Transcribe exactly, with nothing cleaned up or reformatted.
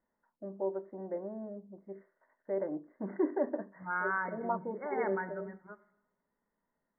um povo, assim, bem diferente. Ah, Eles têm uma entendi. cultura É, mais ou assim. menos.